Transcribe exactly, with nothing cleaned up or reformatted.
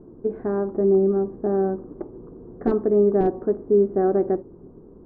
We have the name of the company that puts these out. I got